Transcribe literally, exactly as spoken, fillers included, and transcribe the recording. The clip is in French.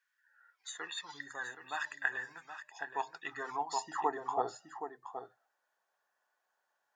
Seul son rival Mark Allen remporte également six fois l'épreuve.